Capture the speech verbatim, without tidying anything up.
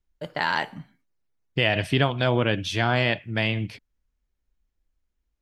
with that. Yeah, and if you don't know what a giant main